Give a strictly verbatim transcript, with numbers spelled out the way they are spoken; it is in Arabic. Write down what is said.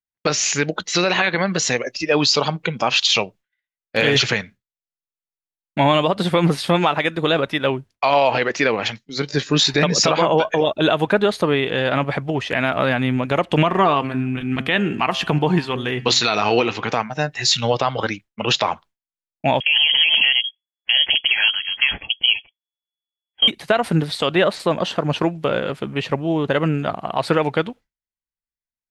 بس ممكن تزود عليه حاجه كمان، بس هيبقى تقيل قوي الصراحه، ممكن ما تعرفش تشربه. آه ايه؟ شوفان. ما هو انا بحط شوفان، بس شوفان مع الحاجات دي كلها يبقى تقيل قوي. اه هيبقى تقيل قوي عشان زبده الفول السوداني طب طب الصراحه هو ب- هو الافوكادو يا اسطى بي... آه، انا ما بحبوش يعني، آه، يعني ما جربته مره من من مكان ما اعرفش كان بايظ ولا ايه. بص لا لا، هو الافوكاتو عامه تحس ان هو طعمه غريب، ملوش طعم. هو انت تعرف ان في السعوديه اصلا اشهر مشروب آه، في- بيشربوه تقريبا عصير افوكادو.